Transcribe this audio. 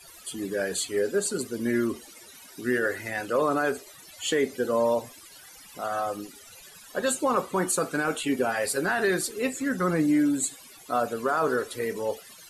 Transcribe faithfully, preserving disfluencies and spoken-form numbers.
to you guys here. This is the new rear handle, and I've shaped it all. Um, I just want to point something out to you guys, and that is if you're going to use uh, the router table,